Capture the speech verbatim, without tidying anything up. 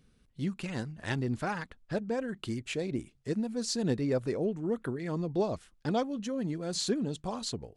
You can, and in fact, had better keep shady, in the vicinity of the old rookery on the bluff, and I will join you as soon as possible.